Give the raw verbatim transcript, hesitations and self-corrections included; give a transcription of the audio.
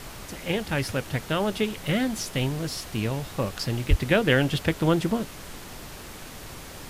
It's anti-slip technology and stainless steel hooks, and you get to go there and just pick the ones you want.